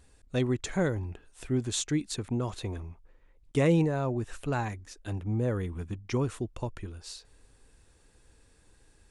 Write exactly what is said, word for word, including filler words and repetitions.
They returned through the streets of Nottingham, gay now with flags and merry with a joyful populace.